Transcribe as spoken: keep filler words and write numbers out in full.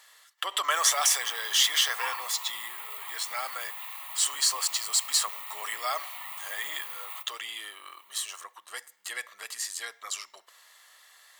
Toto meno sa zase, že širšej verejnosti je známe v súvislosti so spisom Gorila, hej, ktorý myslím, že v roku dvetisícdevätnásť už bol